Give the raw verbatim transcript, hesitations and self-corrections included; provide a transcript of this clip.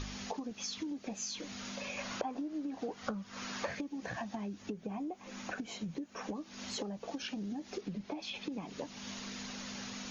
Correction, notation. Palais numéro un. Très bon travail égal, plus deux points sur la prochaine note de tâche finale.